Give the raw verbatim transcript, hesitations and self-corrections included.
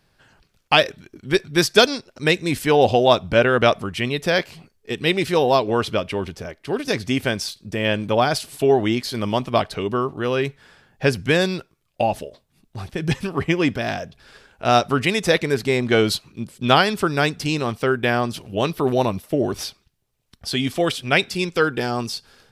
I th- this doesn't make me feel a whole lot better about Virginia Tech. It made me feel a lot worse about Georgia Tech. Georgia Tech's defense, Dan, the last four weeks in the month of October, really, has been awful. Like, they've been really bad. Uh, Virginia Tech in this game goes nine for nineteen on third downs, one for one on fourths. So you forced nineteen third downs,